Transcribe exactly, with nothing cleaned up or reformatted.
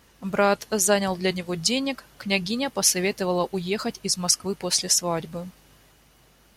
Брат занял для него денег, княгиня посоветовала уехать из Москвы после свадьбы.